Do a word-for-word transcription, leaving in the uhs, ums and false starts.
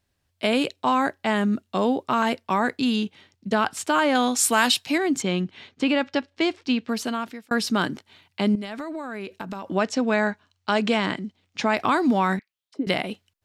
A R M O I R E dot style slash parenting to get up to fifty percent off your first month and never worry about what to wear again. Try Armoire today.